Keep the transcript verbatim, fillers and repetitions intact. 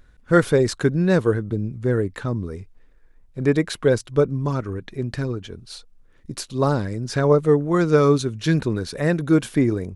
Her face could never have been very comely, and it expressed but moderate intelligence. Its lines, however, were those of gentleness and good feeling,